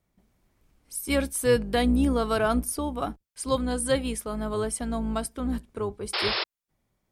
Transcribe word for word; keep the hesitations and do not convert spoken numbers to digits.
Сердце Данила Воронцова словно зависло на волосяном мосту над пропастью.